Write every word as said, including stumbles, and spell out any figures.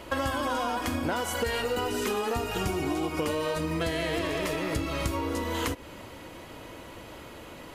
una stella sola tu per me.